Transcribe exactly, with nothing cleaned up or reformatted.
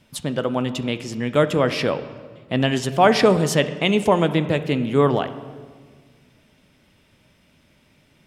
announcement that I wanted to make is in regard to our show. And that is, if our show has had any form of impact in your life,